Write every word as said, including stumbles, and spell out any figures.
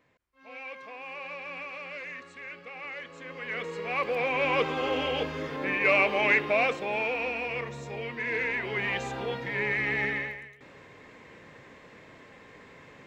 Я мой позор сумею искупить.